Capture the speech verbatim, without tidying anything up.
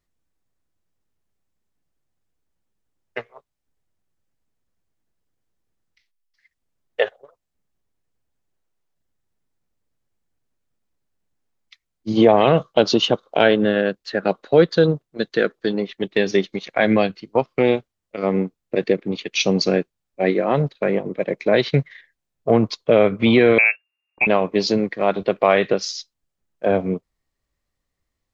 Mhm. Ja. Ja, also ich habe eine Therapeutin, mit der bin ich, mit der sehe ich mich einmal die Woche. Ähm, bei der bin ich jetzt schon seit drei Jahren, drei Jahren bei der gleichen. Und äh, wir, genau, wir sind gerade dabei, dass ähm,